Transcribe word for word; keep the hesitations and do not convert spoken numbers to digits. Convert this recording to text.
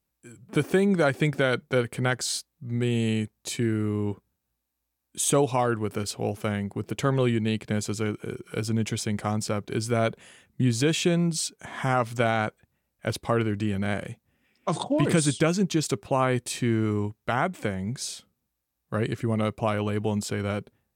the thing that I think that, that connects me to so hard with this whole thing, with the terminal uniqueness as a as an interesting concept, is that musicians have that as part of their D N A. Of course. Because it doesn't just apply to bad things, right? If you want to apply a label and say that